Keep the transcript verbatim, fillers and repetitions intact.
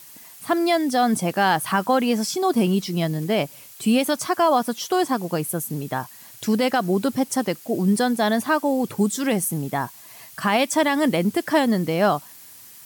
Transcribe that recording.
삼 년 전 제가 사거리에서 신호 대기 중이었는데 뒤에서 차가 와서 추돌 사고가 있었습니다. 두 대가 모두 폐차됐고 운전자는 사고 후 도주를 했습니다. 가해 차량은 렌트카였는데요.